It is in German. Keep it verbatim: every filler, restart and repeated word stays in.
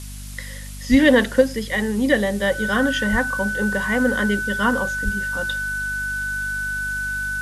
Syrien hat kürzlich einen Niederländer iranischer Herkunft im Geheimen an den Iran ausgeliefert.